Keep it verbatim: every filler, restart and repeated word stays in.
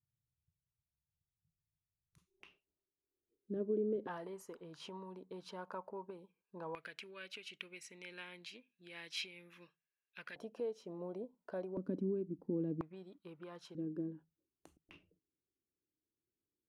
Nabulime aleese ekimuli ekya kakobe nga wakati waakyo kitobese ne langi ya kyenvu. Akati k'ekimuli kali wakati w'ebikoola bibiri ebya kiragala.